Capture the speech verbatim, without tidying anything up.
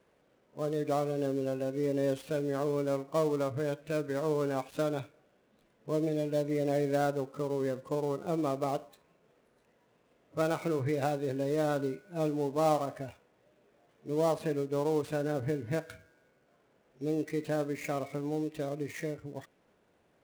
وأن يجعلنا من الذين يستمعون القول فيتبعون أحسنه ومن الذين إذا ذكروا يذكرون. أما بعد، فنحن في هذه الليالي المباركة نواصل دروسنا في الفقه من كتاب الشرح الممتع للشيخ محمد